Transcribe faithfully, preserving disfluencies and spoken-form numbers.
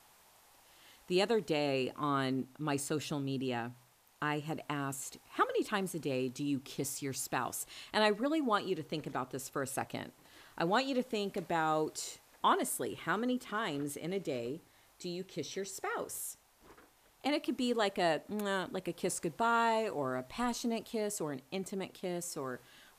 The other day on my social media, I had asked, how many times a day do you kiss your spouse? And I really want you to think about this for a second. I want you to think about, honestly, how many times in a day do you kiss your spouse? And it could be like a like a kiss goodbye, or a passionate kiss, or an intimate kiss, or